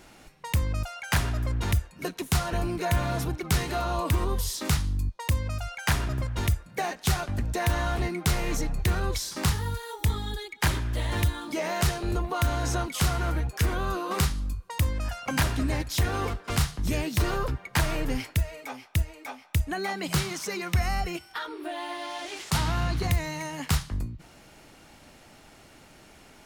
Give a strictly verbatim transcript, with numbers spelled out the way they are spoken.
Looking for them girls with the big old hoops that drop it down in Daisy Dukes. I wanna get down. Yeah, them the ones I'm tryna recruit. I'm looking at you, yeah you, baby. Now let me hear you say you're ready. I'm ready. Oh yeah.